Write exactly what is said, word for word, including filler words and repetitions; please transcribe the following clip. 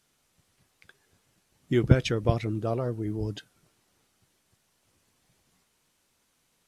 You bet your bottom dollar we would.